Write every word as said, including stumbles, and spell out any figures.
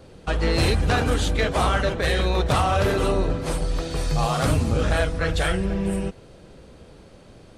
आज एक धनुष के बाण पे उतार लो, आरंभ है प्रचंड।